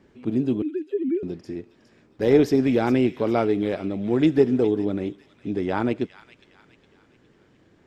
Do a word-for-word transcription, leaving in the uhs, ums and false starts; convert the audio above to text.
புரிந்து கொண்டு தயவு செய்து யானையை கொல்லாதீங்க. அந்த மொழி தெரிந்த ஒருவனை இந்த யானைக்கு